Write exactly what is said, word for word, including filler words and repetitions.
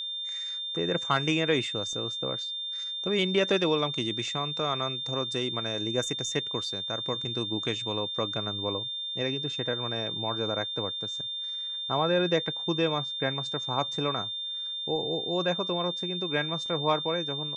তো এদের ফান্ডিং এরও ইস্যু আছে, বুঝতে পারছো। তবে ইন্ডিয়াতে ওই যে বললাম কি, যে বিশ্বন্ত আনন্দ ধরো যেই মানে লিগাসিটা সেট করছে, তারপর কিন্তু গুকেশ বলো প্রজ্ঞানন্দ বলো, এরা কিন্তু সেটার মানে মর্যাদা রাখতে পারতেছে। আমাদের ওই যে একটা খুদে গ্র্যান্ড মাস্টার ফাহাদ ছিল না, ও ও ও দেখো তোমার হচ্ছে কিন্তু গ্র্যান্ড মাস্টার হওয়ার পরে যখন